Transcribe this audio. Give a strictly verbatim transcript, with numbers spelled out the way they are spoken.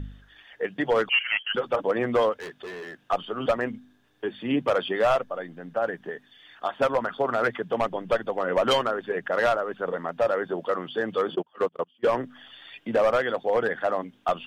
El tipo de está poniendo este, absolutamente sí para llegar, para intentar este, hacerlo mejor una vez que toma contacto con el balón, a veces descargar, a veces rematar, a veces buscar un centro, a veces buscar otra opción. Y la verdad que los jugadores dejaron absolutamente